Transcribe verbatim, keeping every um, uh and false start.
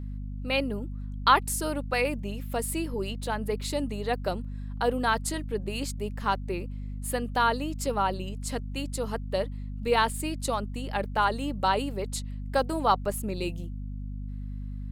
ਮੈਨੂੰ ਅੱਠ ਸੌ ਰੁਪਏ, ਦੀ ਫਸੀ ਹੋਈ ਟ੍ਰਾਂਜੈਕਸ਼ਨ ਦੀ ਰਕਮ ਅਰੁਣਾਚਲ ਪ੍ਰਦੇਸ਼ ਦੇ ਖਾਤੇ ਸੰਤਾਲੀ ਚਵਾਲੀ ਛੱਤੀ ਚੁਹੱਤਰ ਬਿਆਸੀ ਚੌਂਤੀ ਅੜਤਾਲੀ ਬਾਈ ਵਿੱਚ ਕਦੋਂ ਵਾਪਸ ਮਿਲੇਗੀ?